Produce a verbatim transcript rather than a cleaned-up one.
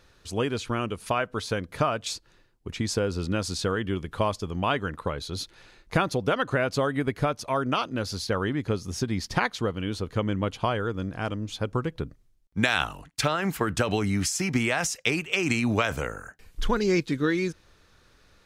latest round of five percent cuts, which he says is necessary due to the cost of the migrant crisis. Council Democrats argue the cuts are not necessary because the city's tax revenues have come in much higher than Adams had predicted. Now, time for W C B S eight eighty weather. twenty-eight degrees.